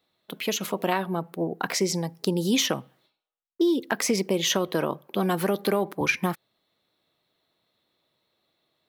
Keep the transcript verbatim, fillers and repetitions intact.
το πιο σοφό πράγμα που αξίζει να κυνηγήσω, ή αξίζει περισσότερο το να βρω τρόπους να